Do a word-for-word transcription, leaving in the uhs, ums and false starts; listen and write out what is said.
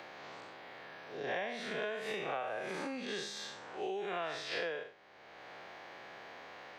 Actually, I think I, we just organize it.